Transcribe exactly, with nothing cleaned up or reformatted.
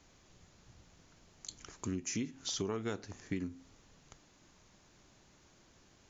включи суррогаты фильм